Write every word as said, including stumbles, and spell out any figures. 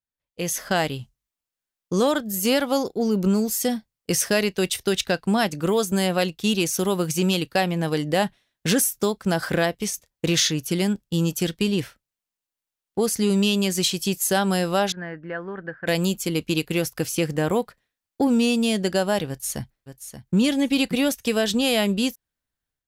Эсхари. Лорд Зервал улыбнулся. Эсхари точь-в-точь как мать, грозная валькирия суровых земель каменного льда, жесток, нахрапист, решителен и нетерпелив. После умения защитить самое важное для лорда-хранителя перекрестка всех дорог – умение договариваться. Мир на перекрестке важнее амбиций.